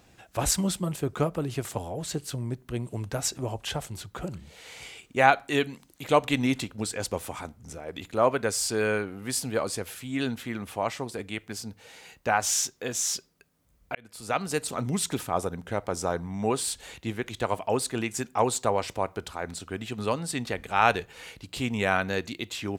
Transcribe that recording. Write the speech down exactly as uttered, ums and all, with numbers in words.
Was muss man für körperliche Voraussetzungen mitbringen, um das überhaupt schaffen zu können? Ja, ähm, ich glaube, Genetik muss erstmal vorhanden sein. Ich glaube, das äh, wissen wir aus ja vielen, vielen Forschungsergebnissen, dass es eine Zusammensetzung an Muskelfasern im Körper sein muss, die wirklich darauf ausgelegt sind, Ausdauersport betreiben zu können. Nicht umsonst sind ja gerade die Kenianer, die Äthiopier,